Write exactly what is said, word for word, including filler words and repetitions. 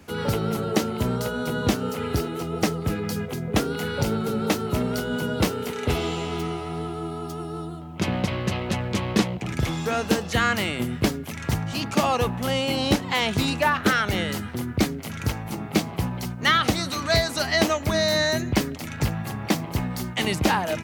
Brother Johnny, he caught a plane and he got on it. Now here's a razor in the wind, and he's got a